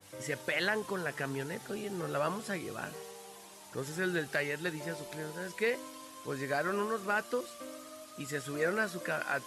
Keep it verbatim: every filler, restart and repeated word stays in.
y se pelan con la camioneta. Oye, nos la vamos a llevar. Entonces el del taller le dice a su cliente, ¿sabes qué? Pues llegaron unos vatos y se subieron a su, a